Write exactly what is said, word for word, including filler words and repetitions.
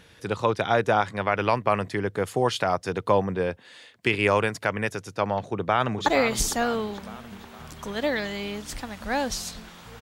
De grote uitdagingen waar de landbouw natuurlijk uh, voor staat uh, de komende periode. En het kabinet dat het allemaal in goede banen moet gaan. Water is so glittery. It's kind of gross.